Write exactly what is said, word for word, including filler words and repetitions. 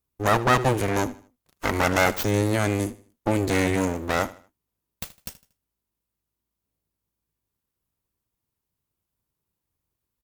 Yorùbá gbádùn jùlọ, àmàlà àti iyán ni oúnjẹ Yorùbá.